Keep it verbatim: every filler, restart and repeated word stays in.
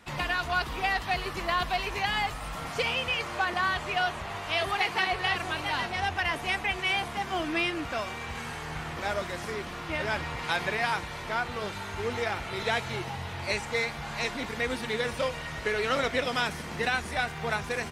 Nicaragua, qué felicidad, felicidades, Chainis Palacios. Es una hermandad para siempre en este momento. Claro que sí. Oigan, Andrea, Carlos, Julia, Miyaki, es que es mi primer Miss Universo, pero yo no me lo pierdo más. Gracias por hacer esto.